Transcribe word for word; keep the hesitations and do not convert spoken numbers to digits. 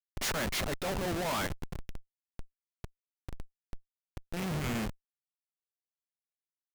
trench. I don't know why. Mm-hmm.